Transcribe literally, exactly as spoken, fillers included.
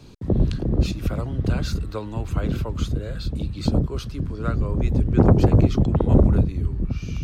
S'hi farà un tast del nou Firefox tres i qui s'acosti podrà gaudir també d'obsequis commemoratius.